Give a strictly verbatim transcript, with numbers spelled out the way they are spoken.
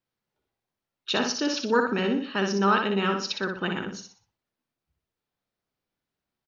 Justice Workman has not announced her plans.